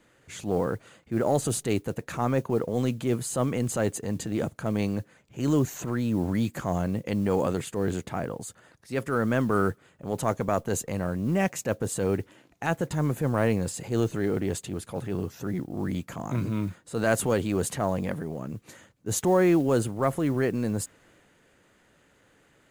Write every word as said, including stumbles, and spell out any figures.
lore. He would also state that the comic would only give some insights into the upcoming Halo three recon and no other stories or titles. Because you have to remember, and we'll talk about this in our next episode, at the time of him writing this, Halo three O D S T was called Halo three Recon. Mm-hmm. So that's what he was telling everyone. The story was roughly written in the